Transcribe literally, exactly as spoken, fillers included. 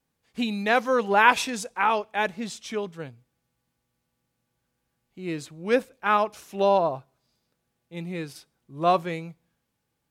He never lashes out at His children. He is without flaw in His loving